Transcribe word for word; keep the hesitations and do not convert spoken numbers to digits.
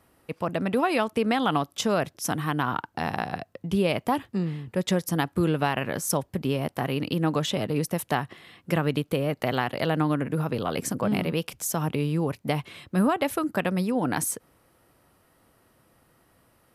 i podden. Men du har ju alltid emellanåt kört sådana här äh, dieter. Mm. Du har kört sådana här pulversoppdieter i, i något skede just efter graviditet eller, eller någon gång du har velat liksom gå mm. ner i vikt, så har du ju gjort det. Men hur har det funkat då med Jonas?